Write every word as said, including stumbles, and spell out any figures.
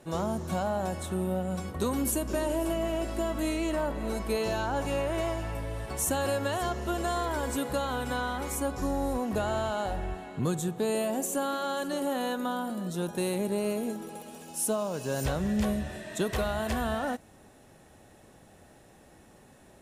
माथा छुआ तुमसे पहले कभी रब के आगे, सर मैं अपना झुका ना सकूंगा। मुझ पे एहसान है माँ जो तेरे, सौ जन्म में चुकाना।